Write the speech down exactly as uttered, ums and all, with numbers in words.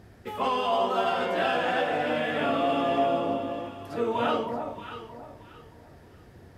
To welcome